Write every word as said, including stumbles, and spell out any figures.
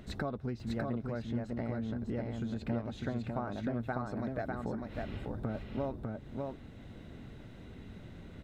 Just call the police if you have any questions. Have any questions. Yeah, this was just kind of a strange find. I've never found something like that before. But well, but well.